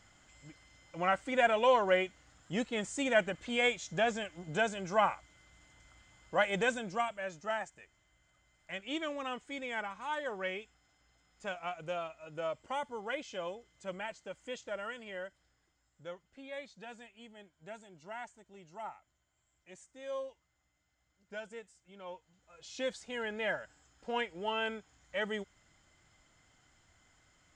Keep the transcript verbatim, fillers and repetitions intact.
when I feed at a lower rate, you can see that the pH doesn't, doesn't drop, right? It doesn't drop as drastic. And even when I'm feeding at a higher rate, to uh, the, the proper ratio to match the fish that are in here, the pH doesn't even, doesn't drastically drop. It still does its, you know, uh, shifts here and there, zero point one every